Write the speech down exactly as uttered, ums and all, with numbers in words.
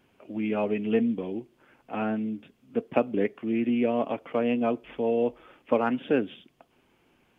we are in limbo, and the public really are, are crying out for, for answers.